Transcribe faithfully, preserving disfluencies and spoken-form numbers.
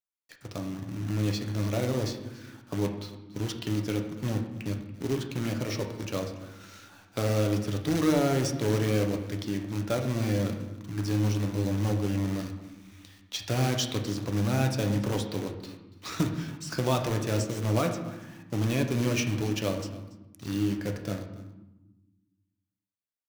Там, мне всегда нравилось, а вот русский литература, ну, нет, русский у меня хорошо получался. Э, литература, история, вот такие гуманитарные, где нужно было много именно читать, что-то запоминать, а не просто вот схватывать и осознавать. У меня это не очень получалось. И как-то